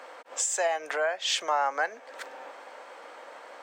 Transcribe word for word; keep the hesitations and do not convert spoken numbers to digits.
Sandra Schmamann,